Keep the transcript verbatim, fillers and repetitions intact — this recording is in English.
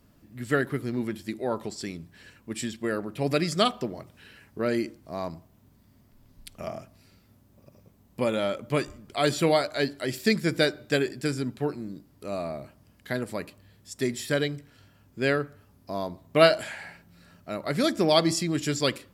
you very quickly move into the Oracle scene, which is where we're told that he's not the one, right? Um, uh, but uh, but I so I, I, I think that that that it does important uh, kind of like stage setting there. Um, but I, I, don't know, I feel like the lobby scene was just like